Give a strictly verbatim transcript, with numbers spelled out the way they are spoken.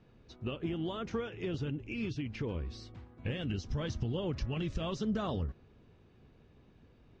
The Elantra is an easy choice and is priced below twenty thousand dollars.